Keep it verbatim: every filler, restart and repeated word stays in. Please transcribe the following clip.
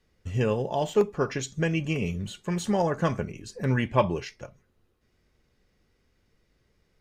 Hill also purchased many games from smaller companies and republished them.